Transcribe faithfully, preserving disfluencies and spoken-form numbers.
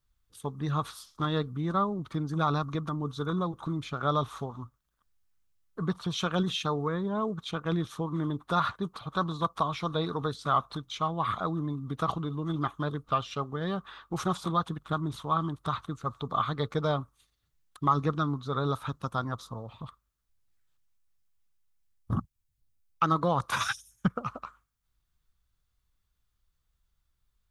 تصديها في صينيه كبيره وبتنزلي عليها بجبنه موتزاريلا وتكوني مشغله الفرن. بتشغلي الشوايه وبتشغلي الفرن من تحت، بتحطها بالظبط عشر دقائق ربع ساعه، بتتشوح قوي، من بتاخد اللون المحمري بتاع الشوايه، وفي نفس الوقت بتكمل سواها من تحت، فبتبقى حاجه كده مع الجبنه الموتزاريلا في حته تانيه بصراحه. انا جعت.